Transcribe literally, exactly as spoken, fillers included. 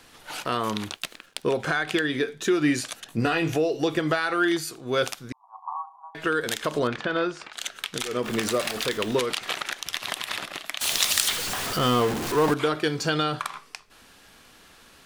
um, little pack here. You get two of these nine volt looking batteries with the connector and a couple antennas. I'm going to open these up and we'll take a look. Um, rubber duck antenna.